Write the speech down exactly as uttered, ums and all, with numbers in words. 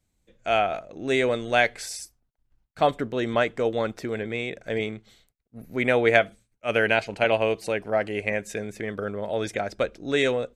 uh, Leo and Lex comfortably might go one, two, and a meet. I mean, we know we have other national title hopes like Rocky Hansen, Simeon Burnwell, all these guys, but Leo